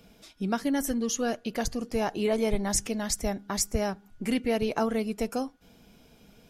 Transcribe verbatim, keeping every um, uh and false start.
Imaginatzen duzue ikasturtea irailaren azken astean hastea gripeari aurre egiteko?